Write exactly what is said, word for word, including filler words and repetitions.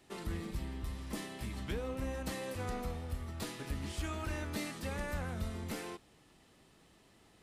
He's building it up, but then you're shooting me down.